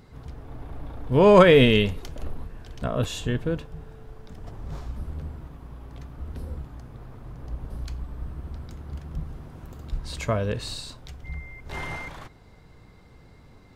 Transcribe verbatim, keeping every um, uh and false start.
Oi! That was stupid. Let's try this.